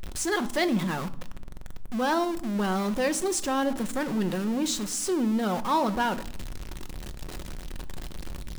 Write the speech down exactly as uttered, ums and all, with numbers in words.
It's enough anyhow. Well, well, there's Lestrade at the front window, and we shall soon know all about it.